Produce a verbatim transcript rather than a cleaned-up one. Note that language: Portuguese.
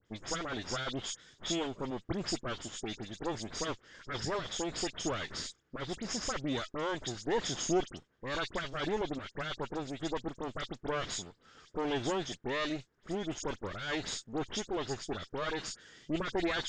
Os analisados tinham como principal suspeita de transmissão as relações sexuais. Mas o que se sabia antes desse surto era que a varíola do macaco é transmitida por contato próximo, com lesões de pele, fluidos corporais, gotículas respiratórias e materiais